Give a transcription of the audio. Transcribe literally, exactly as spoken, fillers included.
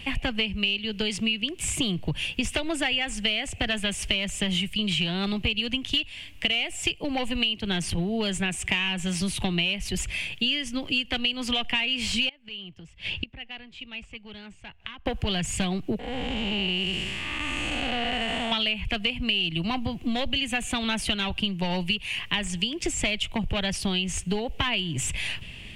Alerta Vermelho dois mil e vinte e cinco. Estamos aí às vésperas das festas de fim de ano, um período em que cresce o movimento nas ruas, nas casas, nos comércios e, e também nos locais de eventos. E para garantir mais segurança à população, o um alerta vermelho, uma mobilização nacional que envolve as vinte e sete corporações do país.